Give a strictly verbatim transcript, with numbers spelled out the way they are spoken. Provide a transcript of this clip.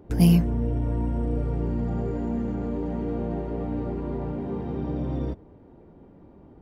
deeply.